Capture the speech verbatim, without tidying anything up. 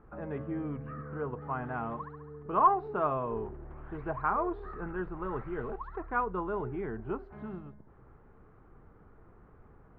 and a huge thrill to find out. But also, there's the house and there's a little here. Let's check out the little here. Just to...